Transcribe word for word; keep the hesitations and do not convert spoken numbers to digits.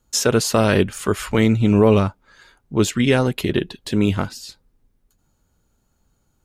set aside for Fuengirola was reallocated to Mijas.